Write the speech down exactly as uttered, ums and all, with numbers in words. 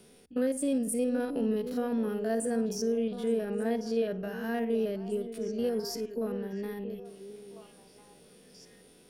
Mwezi mzima umetoa mwangaza mzuri juu ya maji ya bahari yaliyotulia usiku wa manane.